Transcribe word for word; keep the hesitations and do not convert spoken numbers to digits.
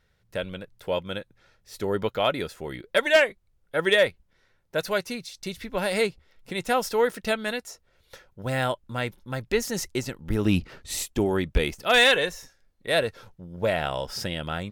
ten-minute, twelve-minute storybook audios for you every day, every day. That's why I teach. Teach people, hey, hey, can you tell a story for ten minutes? Well, my, my business isn't really story-based. Oh, yeah, it is. Yeah, it is. Well, Sam, I